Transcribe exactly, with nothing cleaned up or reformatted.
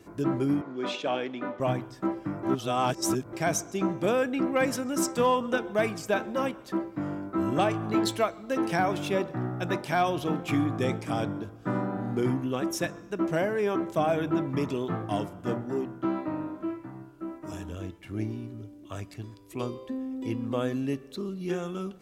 The moon was shining bright, those eyes that casting burning rays on the storm that raged that night. Lightning struck the cowshed, and the cows all chewed their cud. Moonlight set the prairie on fire in the middle of the wood. When I dream I can float in my little yellow